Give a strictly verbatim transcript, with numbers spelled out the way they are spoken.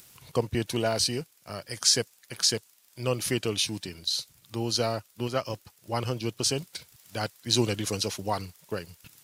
compared to last year, uh, except except non-fatal shootings. Those are those are up one hundred percent. That is only a difference of one crime.